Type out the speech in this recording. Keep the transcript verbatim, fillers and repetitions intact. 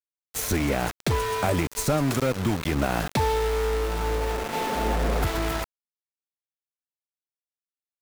Александра Дугина.